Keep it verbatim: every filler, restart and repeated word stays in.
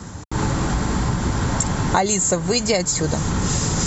алиса выйди отсюда